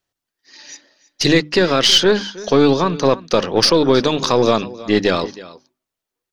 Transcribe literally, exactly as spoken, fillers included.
Тилекке каршы коюлган талаптар ошол бойдон калган, — деди ал.